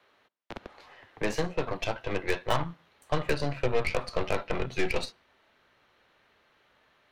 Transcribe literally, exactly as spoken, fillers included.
Wir sind für Kontakte mit Vietnam und wir sind für Wirtschaftskontakte mit Südost